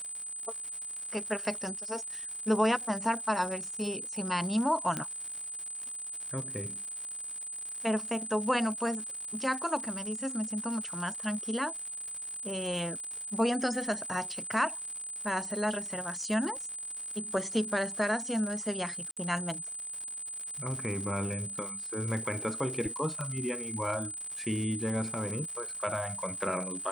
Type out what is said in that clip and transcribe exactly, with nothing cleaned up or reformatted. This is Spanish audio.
Ok, perfecto. Entonces lo voy a pensar para ver si, si me animo o no. Ok, Perfecto. Bueno, pues ya con lo que me dices me siento mucho más tranquila. Eh, Voy entonces a, a checar para hacer las reservaciones y pues sí, para estar haciendo ese viaje finalmente. ok, vale. Entonces me cuentas cualquier cosa, Miriam. Igual si llegas a venir, pues para encontrarnos, ¿vale?